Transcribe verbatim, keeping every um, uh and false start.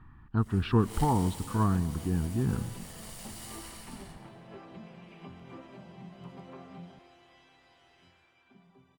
After a short pause, the crying began again.